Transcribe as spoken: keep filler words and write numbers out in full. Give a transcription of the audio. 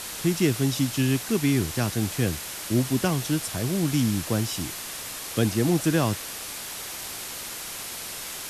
推介分析之个别有价证券无不当之财务利益关系。本节目资料